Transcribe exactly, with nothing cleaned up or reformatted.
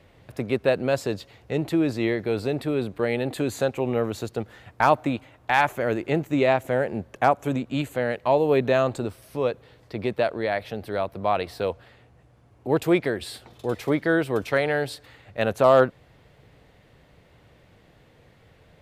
to get that message into his ear. It goes into his brain, into his central nervous system, out the afferent, or the, into the afferent, and out through the efferent, all the way down to the foot to get that reaction throughout the body. So we're tweakers. We're tweakers, we're trainers, and it's our